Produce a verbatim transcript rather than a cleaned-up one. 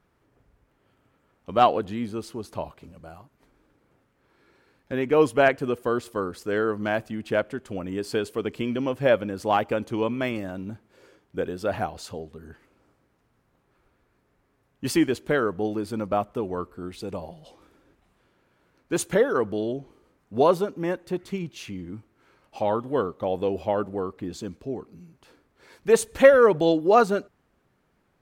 about what Jesus was talking about. And it goes back to the first verse there of Matthew chapter twenty. It says, "For the kingdom of heaven is like unto a man that is a householder." You see, this parable isn't about the workers at all. This parable wasn't meant to teach you hard work, although hard work is important. This parable wasn't